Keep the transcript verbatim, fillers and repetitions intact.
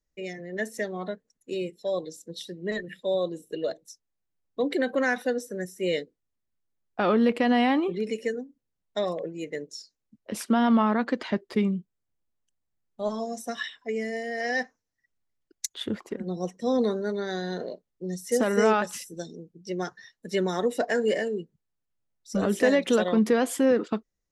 يعني ناسية معركة ايه خالص، مش في دماغي خالص دلوقتي. ممكن اكون عارفاه بس ناسياه. اقول لك انا يعني. قولي لي كده. اه قولي لي انت. اسمها معركة حطين. اه صح، ياه. شفتي؟ انا غلطانة ان انا ناسياه ازاي، سرعتي. بس ده دي مع... دي معروفة قوي قوي. ما سؤال قلت سهل لك لا، بصراحة. كنت بس